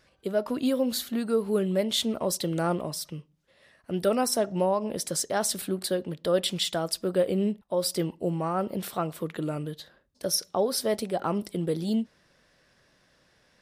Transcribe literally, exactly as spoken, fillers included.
Evakuierungsflüge holen Menschen aus dem Nahen Osten. Am Donnerstagmorgen ist das erste Flugzeug mit deutschen StaatsbürgerInnen aus dem Oman in Frankfurt gelandet. Das Auswärtige Amt in Berlin